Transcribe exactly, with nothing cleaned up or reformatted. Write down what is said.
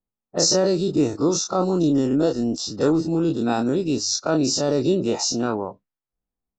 Asarag i d-ihegga useqqamu n yinelmaden n tesdawit Mulud Mɛemmri di tzeqqa n yisaragen di Ḥesnawa.